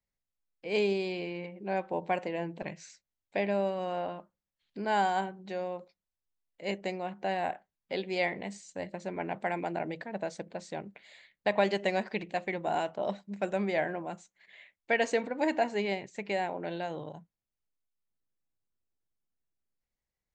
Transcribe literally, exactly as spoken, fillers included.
Y no me puedo partir en tres. Pero nada, yo eh, tengo hasta el viernes de esta semana para mandar mi carta de aceptación, la cual ya tengo escrita, firmada, todo. Me falta enviar nomás. Pero siempre pues está así, eh, se queda uno en la duda.